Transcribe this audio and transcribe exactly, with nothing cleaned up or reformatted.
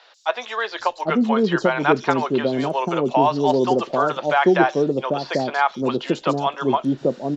I think you raised a couple good points here, Ben, and that's kind of what gives me a little bit of pause. I'll still defer to the fact that, you know, the six and a half was juiced up under